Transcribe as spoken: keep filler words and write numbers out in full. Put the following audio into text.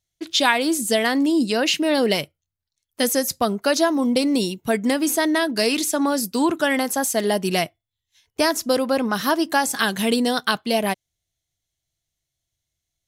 चाळीस जणांनी यश मिळवलंय. तसंच पंकजा मुंडेंनी फडणवीसांना गैरसमज दूर करण्याचा सल्ला दिलाय. त्याचबरोबर महाविकास आघाडीनं आपल्या